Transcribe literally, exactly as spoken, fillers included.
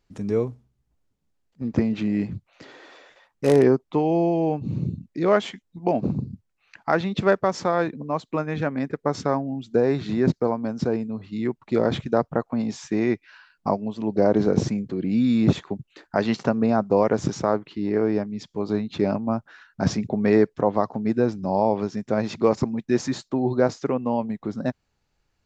entendeu? Entendi. É, eu tô. Eu acho. Bom, a gente vai passar. O nosso planejamento é passar uns dez dias, pelo menos, aí no Rio, porque eu acho que dá para conhecer alguns lugares assim turísticos. A gente também adora, você sabe que eu e a minha esposa a gente ama assim comer, provar comidas novas, então a gente gosta muito desses tours gastronômicos, né?